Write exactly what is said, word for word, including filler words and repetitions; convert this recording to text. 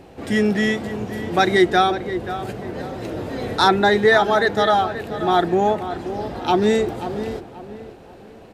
কিন্দি বাড়ি আইতাম, আর নাইলে আমারে তারা মারবো। আমি